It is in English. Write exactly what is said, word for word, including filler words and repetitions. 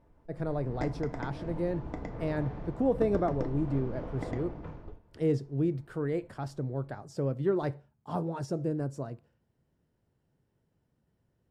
that kind of like lights your passion again. And the cool thing about what we do at Pursuit is we'd create custom workouts. So if you're like, I want something that's like